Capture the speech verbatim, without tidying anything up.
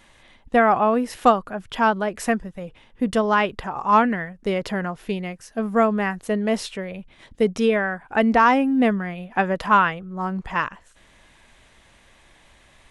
There are always folk of childlike sympathy who delight to honor the eternal phoenix of romance and mystery, the dear, undying memory of a time long past.